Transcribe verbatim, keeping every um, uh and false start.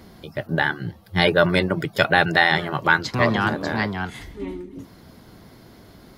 cái đam hay comment trong việc chọn đam ta nhưng mà ban ngay nhón ngay nhón